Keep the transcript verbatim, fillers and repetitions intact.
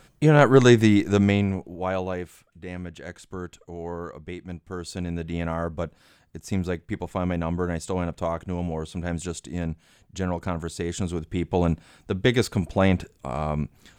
You're not really the, the main wildlife damage expert or abatement person in the D N R, but it seems like people find my number and I still end up talking to them, or sometimes just in general conversations with people. And the biggest complaint um,